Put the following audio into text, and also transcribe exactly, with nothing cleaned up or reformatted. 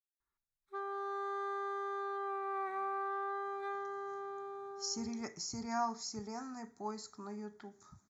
сериал вселенная поиск на ютуб